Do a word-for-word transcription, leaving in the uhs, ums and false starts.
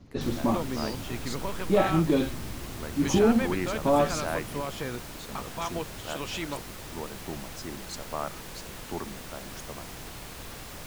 This was smart. Yeah, I'm good. You cool? Luoden tummat silmänsä vaarallisen turmioon ennustavan.